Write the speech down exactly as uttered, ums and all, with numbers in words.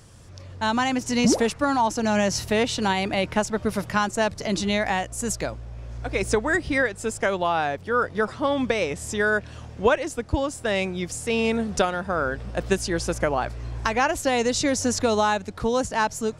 Uh, my name is Denise Fishburne, also known as Fish, and I am a customer proof of concept engineer at Cisco. Okay, so we're here at Cisco Live, your, your home base. Your, what is the coolest thing you've seen, done, or heard at this year's Cisco Live? I gotta say, this year's Cisco Live, the coolest absolute